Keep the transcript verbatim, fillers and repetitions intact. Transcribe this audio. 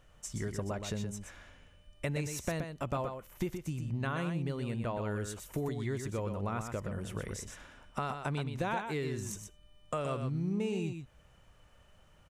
year's elections. And they spent about fifty-nine million dollars four years ago in the last governor's race. Uh, I mean, that is a major